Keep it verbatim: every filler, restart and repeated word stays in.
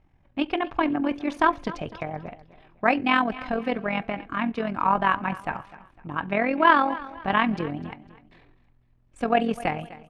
Make an appointment with yourself to take care of it. Right now with COVID rampant, I'm doing all that myself. Not very well, but I'm doing it. So what do you say?